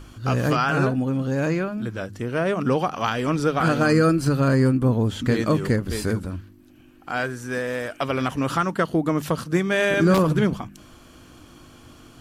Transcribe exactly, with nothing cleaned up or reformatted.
אבל... אומרים רעיון? לדעתי רעיון. לא, רעיון זה רעיון. הרעיון זה רעיון בראש, כן. אוקיי, בסדר. אז, אבל אנחנו הכנו כי אנחנו גם מפחדים ממך.